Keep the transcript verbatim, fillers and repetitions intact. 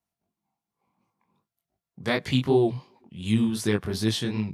that people use their position